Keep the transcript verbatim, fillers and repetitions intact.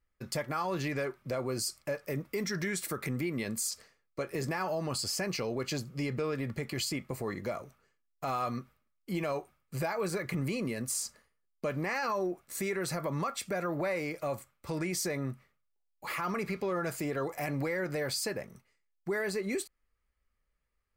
technology that, that was uh, introduced for convenience, but is now almost essential, which is the ability to pick your seat before you go. Um, you know, that was a convenience, but now theaters have a much better way of policing how many people are in a theater and where they're sitting. Whereas it used to